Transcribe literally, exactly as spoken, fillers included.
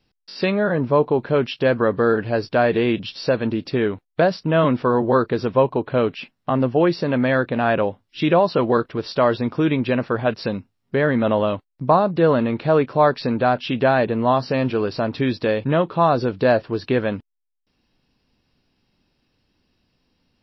Singer and vocal coach Deborah Bird has died aged seventy-two. Best known for her work as a vocal coach on The Voice and American Idol, she'd also worked with stars including Jennifer Hudson, Barry Manilow, Bob Dylan and Kelly Clarkson. She died in Los Angeles on Tuesday. No cause of death was given.